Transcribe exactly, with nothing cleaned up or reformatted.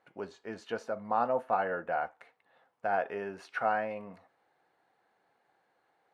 was is just a mono fire deck that is trying